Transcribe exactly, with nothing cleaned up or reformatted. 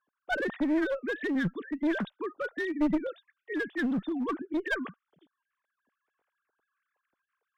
para generar reseñas positivas por parte de críticos, elogiando su humor y trama.